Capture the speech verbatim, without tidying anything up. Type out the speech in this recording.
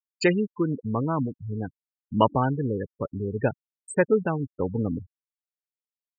ꯆꯍꯤ ꯀꯨꯟ ꯃꯉꯥꯃꯨꯛ ꯍꯦꯟꯅ ꯃꯄꯥꯟꯗ ꯂꯩꯔꯛꯄ ꯂꯣꯏꯔꯒ ꯁꯦꯇꯜ ꯗꯥꯎꯟ ꯇꯧꯕ ꯉꯝꯃꯤ꯫